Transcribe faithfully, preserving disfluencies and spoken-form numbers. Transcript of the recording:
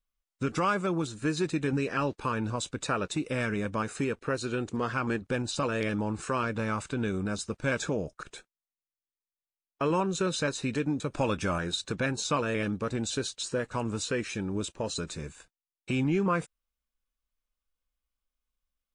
The driver was visited in the Alpine hospitality area by F I A President Mohammed bin Sulayem on Friday afternoon as the pair talked. Alonso says he didn't apologize to bin Sulayem but insists their conversation was positive. He knew my